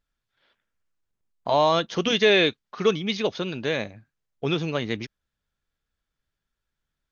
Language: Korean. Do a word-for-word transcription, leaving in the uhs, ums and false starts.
아, 저도 이제 그런 이미지가 없었는데, 어느 순간 이제